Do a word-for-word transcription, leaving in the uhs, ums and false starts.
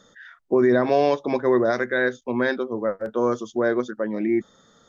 pudiéramos como que volver a recrear esos momentos, jugar todos esos juegos, el pañuelito.